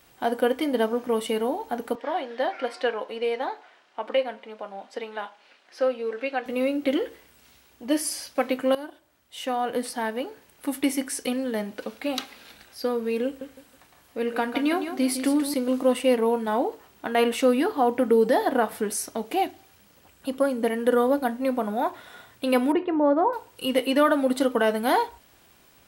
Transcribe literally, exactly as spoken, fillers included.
அதுக்கடுத்து இந்த double crochet row, அதுக்கப்புறம் இந்த cluster row, இதே தான் அப்படியே கண்டினியூ பண்ணுவோம். சரிங்களா? So you will be continuing till this particular shawl is having fifty-six in length. Okay, so we'll we'll continue, continue these two single crochet row now, and I'll show you how to do the ruffles. Okay, இப்போ இந்த ரெண்டு ரோவை continue பண்ணுவோம். நீங்க முடிக்கும் போதும் இத இதோட முடிச்சிர கூடாதுங்க.